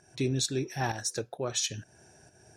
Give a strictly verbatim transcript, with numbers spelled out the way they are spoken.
continuously asked the question.